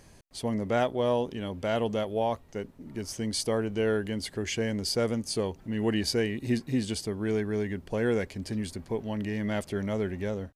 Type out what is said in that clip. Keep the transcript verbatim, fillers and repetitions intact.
swung the bat well, you know, battled that walk that gets things started there against Crochet in the seventh. So, I mean, what do you say? He's, he's just a really, really good player that continues to put one game after another together.